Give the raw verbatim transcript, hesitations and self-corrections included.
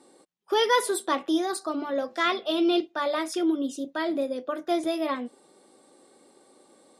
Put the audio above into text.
Juega sus partidos como local en el Palacio Municipal de Deportes de Granada.